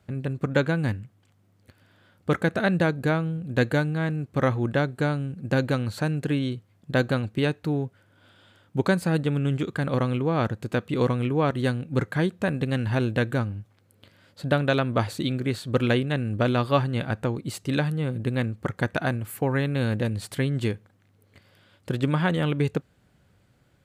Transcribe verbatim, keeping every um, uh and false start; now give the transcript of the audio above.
dan perdagangan. Perkataan dagang, dagangan, perahu dagang, dagang sandri, dagang piatu bukan sahaja menunjukkan orang luar tetapi orang luar yang berkaitan dengan hal dagang. Sedang dalam bahasa Inggeris berlainan balaghahnya atau istilahnya dengan perkataan foreigner dan stranger. Terjemahan yang lebih tepat